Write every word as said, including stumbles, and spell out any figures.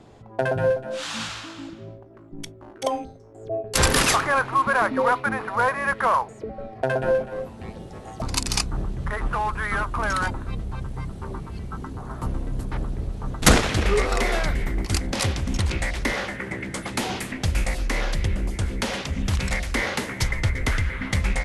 Okay, let's move it out. Your weapon is ready to go. Okay, soldier, you have clearance.